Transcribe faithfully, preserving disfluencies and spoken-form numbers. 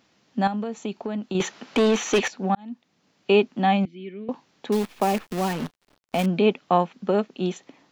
Number sequence is T six one eight nine zero two five Y and date of birth is